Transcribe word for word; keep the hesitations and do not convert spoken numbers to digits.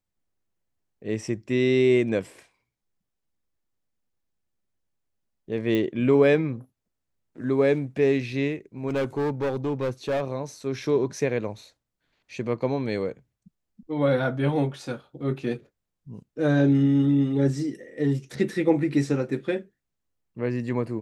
Et c'était neuf. Il y avait l'O M, l'O M, P S G, Monaco, Bordeaux, Bastia, Reims, Sochaux, Auxerre et Lens. Je sais pas comment, mais ouais. Ouais, aberrant, Auxerre. Ok. Mm. Euh, vas-y, elle est très très compliquée celle-là, t'es prêt? Vas-y, dis-moi tout.